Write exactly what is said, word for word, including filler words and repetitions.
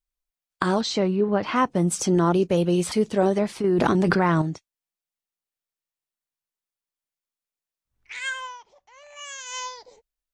I'll show you what happens to naughty babies who throw their food on the ground.